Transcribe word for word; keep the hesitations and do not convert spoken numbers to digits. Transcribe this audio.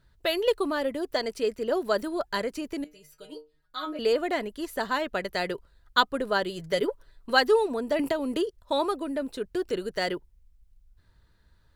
పెండ్లికుమారుడు తన చేతిలో వధువు అరచేతిని తీసుకుని ఆమె లేవడానికి సహాయపడతాడు, అప్పుడు వారు ఇద్దరూ, వధువు ముందంట ఉండి హోమగుండం చుట్టూ తిరుగుతారు.